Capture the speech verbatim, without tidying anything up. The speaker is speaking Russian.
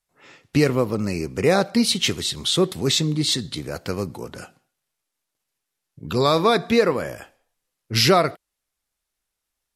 первого ноября тысяча восемьсот восемьдесят девятого года. Глава первая. Жарко.